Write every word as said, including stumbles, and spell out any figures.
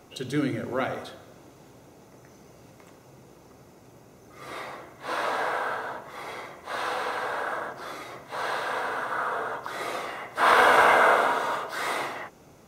to doing it right.